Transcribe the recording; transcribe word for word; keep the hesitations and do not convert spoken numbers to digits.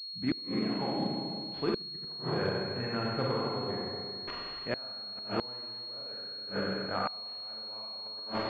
Beautiful. Sleep in Europe in October. Yeah, enjoying this weather. Uh, outside a lot more.